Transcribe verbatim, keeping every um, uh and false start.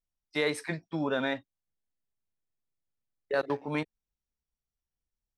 ter a escritura, né? E a documentação.